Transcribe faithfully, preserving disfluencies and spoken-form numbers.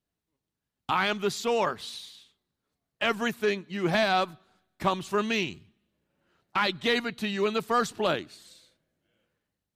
I am the source. Everything you have comes from me. I gave it to you in the first place.